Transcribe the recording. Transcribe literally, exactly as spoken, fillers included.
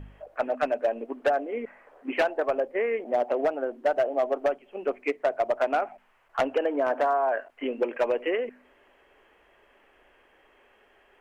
kana kana gaanni guddaani bishaan dabalatee nyaatawwan adda daa'ima barbaachisuun of keessaa qaba. Kanaaf hanqina nyaataa tiin wal qabatee